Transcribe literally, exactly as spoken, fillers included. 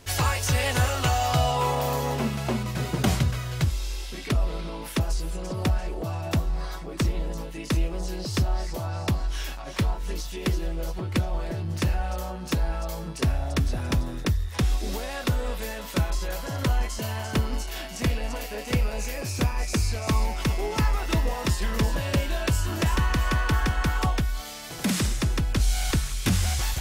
Fighting alone. We gotta move faster than the light while we're dealing with these demons inside. While I got this feeling that we're going down, down, down, down. We're moving faster than light and dealing with the demons inside. So why were the ones who made us now?